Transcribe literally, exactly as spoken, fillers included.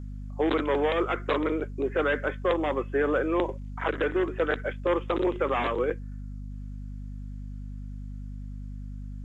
هو الموال اكثر من من سبعه اشطر ما بصير، لانه حددوه بسبعه اشطر سموه سبعاوي.